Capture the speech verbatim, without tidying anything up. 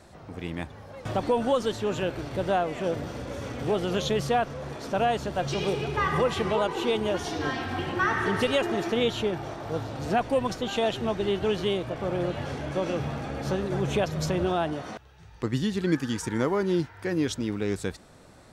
Время. В таком возрасте уже, когда уже возраст за шестьдесят, старайся так, чтобы больше было общения, интересные встречи. Вот, знакомых встречаешь много здесь, друзей, которые вот, тоже участвуют в соревнованиях. Победителями таких соревнований, конечно, являются